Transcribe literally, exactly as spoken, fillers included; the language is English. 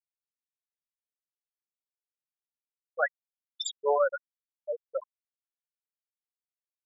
Like destroy the